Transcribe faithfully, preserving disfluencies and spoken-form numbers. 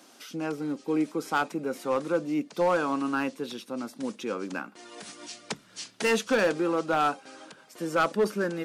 ne znam koliko sati da se odradi i to je ono najteže što nas muči ovih dana. Teško je bilo da ste zaposleni,